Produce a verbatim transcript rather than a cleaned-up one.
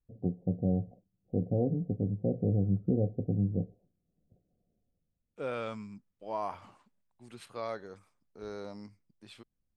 zweitausend, zweitausendzwei, zweitausendvier oder zweitausendsechs? Ähm, boah, gute Frage. Ähm, ich